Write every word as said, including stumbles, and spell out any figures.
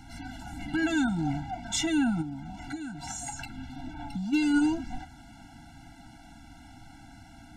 Blue, two, goose. U